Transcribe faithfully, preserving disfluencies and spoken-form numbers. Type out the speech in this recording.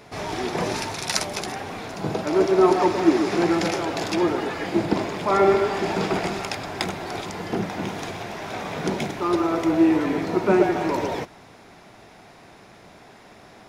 maintenant continue. Standaard beweren met Pepijn de Vlog.